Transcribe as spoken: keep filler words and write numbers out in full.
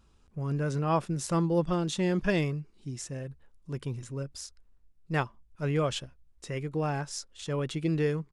"One doesn't often stumble upon champagne," he said, licking his lips. "Now, Alyosha, take a glass, show what you can do."